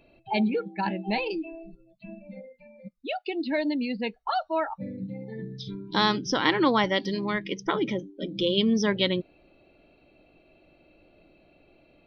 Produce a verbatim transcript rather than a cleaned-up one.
and you've got it made. You can turn the music off or on. Um, so I don't know why that didn't work. It's probably because the games are getting...